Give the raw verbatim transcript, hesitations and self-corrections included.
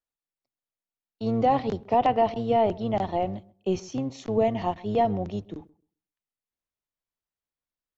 Indar ikaragarria egin arren, ezin zuen harria mugitu.